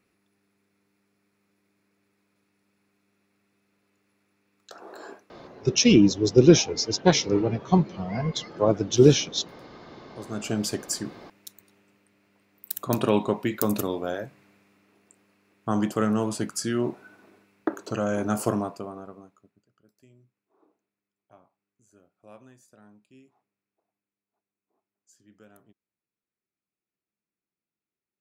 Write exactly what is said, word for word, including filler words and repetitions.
The cheese was delicious, especially when accompanied by the delicious. Označujem sekciu. Ctrl copy, Ctrl V. Mám vytvorenú novú sekciu, ktorá je naformátovaná rovnako ako predtým. A z hlavnej stránky si vyberám